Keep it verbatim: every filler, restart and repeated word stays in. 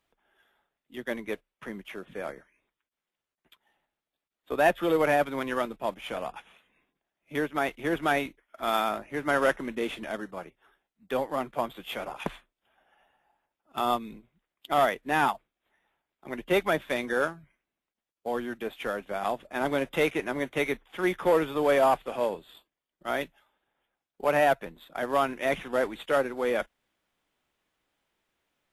you're going to get premature failure. So that's really what happens when you run the pump shut-off. Here's my here's my uh, here's my recommendation to everybody: don't run pumps that shut off. Um, all right, now I'm going to take my finger or your discharge valve, and I'm going to take it and I'm going to take it three quarters of the way off the hose. Right? What happens? I run actually right. We started way up.